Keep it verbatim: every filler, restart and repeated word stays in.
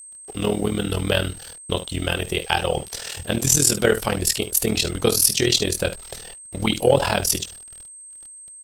no women, no men, not humanity at all. And this is a very fine distinction, because the situation is that we all have